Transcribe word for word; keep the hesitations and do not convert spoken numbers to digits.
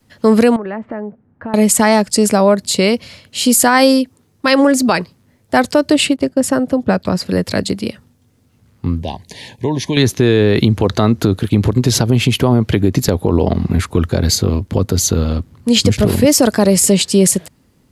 în vremurile astea în care să ai acces la orice și să ai mai mulți bani. Dar totuși, uite că s-a întâmplat o astfel de tragedie. Da. Rolul școlii este important. Cred că important este să avem și niște oameni pregătiți acolo în școli care să poată să... Niște știu, profesori care să știe să